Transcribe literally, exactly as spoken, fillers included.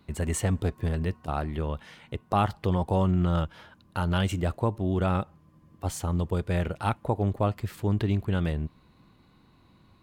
analizzati sempre più nel dettaglio e partono con analisi di acqua pura, passando poi per acqua con qualche fonte di inquinamento.